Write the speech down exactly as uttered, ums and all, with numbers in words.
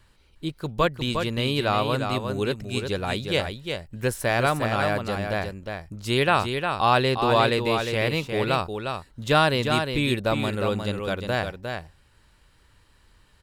इक बड्डी जनेही रावण दी मूरत गी जलाइयै दसैह्‌रा मनाया जंदा ऐ, जेह्‌ड़ा आले-दोआले दे शैह्‌रें कोला ज्हारें दी भीड़ दा मनोरंजन करदा ऐ।